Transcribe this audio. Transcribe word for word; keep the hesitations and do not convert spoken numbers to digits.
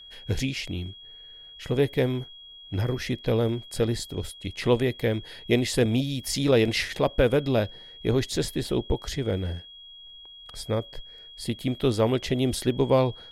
hříšným, člověkem narušitelem celistvosti, člověkem, jenž se míjí cíle, jenž šlape vedle, jehož cesty jsou pokřivené. Snad si tímto zamlčením sliboval